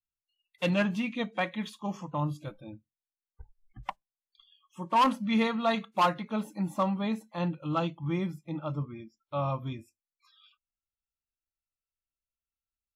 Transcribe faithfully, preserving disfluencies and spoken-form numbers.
Energy के packets को photons कहते हैं। Photons behave like particles in some ways and like waves in other ways. Uh, ways.